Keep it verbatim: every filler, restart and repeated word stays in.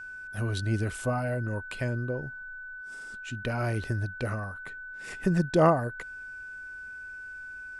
There was neither fire nor candle. She died in the dark. In the dark!